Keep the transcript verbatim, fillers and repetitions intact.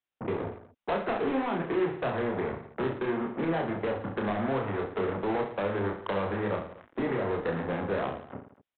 Vaikka ihan yhtä hyvin pystyy minäkin keskittymään muihin juttuihin, kun Lotta Yli-Hukkola siirrot kirjan lukemiseen seassa.